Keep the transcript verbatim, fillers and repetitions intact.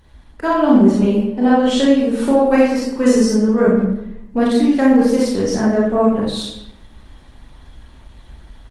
Come along with me, and I will show you the four greatest quizzes in the room, my two younger sisters and their partners.